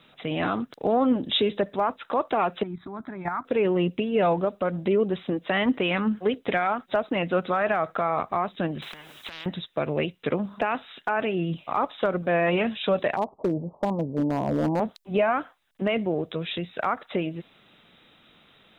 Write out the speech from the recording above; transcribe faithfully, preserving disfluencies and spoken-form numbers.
un šīs te plats kotācijas otrajā aprīlī pieauga par divdesmit centiem litrā, sasniedzot vairāk kā astoņdesmit centus par litru. Tas arī absorbēja šo te akcīzu samazinājumu. Ja nebūtu šis akcīzes